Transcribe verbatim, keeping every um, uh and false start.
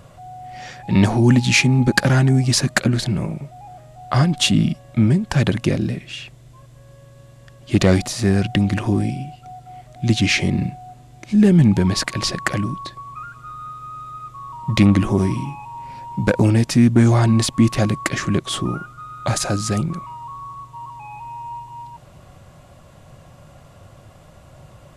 እነሆ ልጅሽን በቀራንዮ እየሰቀሉት ነው አንቺ ምን ታደርጊያለሽ የዳዊት ዘር ድንግል ሆይ ልጅሽን ለምን በመስቀል ሰቀሉት ድንግል ሆይ በእውነት በዮሐንስ ቤት ያለቀሹ ለቅሶ አሳዛኝ ነው